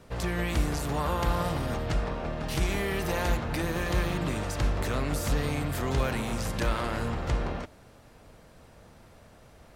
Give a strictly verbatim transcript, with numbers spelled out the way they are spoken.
Victory is won. Hear that good news. Come sing for what he's done.